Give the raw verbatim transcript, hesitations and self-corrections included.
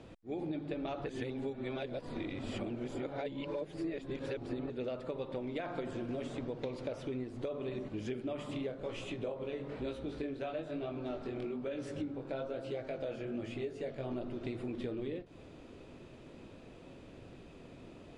Głównym tematem, że rząd i owcy, jeśli chcemy dodatkowo tą jakość żywności, bo Polska słynie z dobrej żywności, jakości dobrej. W związku z tym zależy nam na tym lubelskim pokazać, jaka ta żywność jest, jaka ona tutaj funkcjonuje.